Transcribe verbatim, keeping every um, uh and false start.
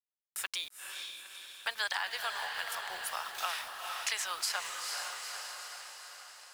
Fordi man ved da aldrig, hvornår man får brug for at klæde sig ud som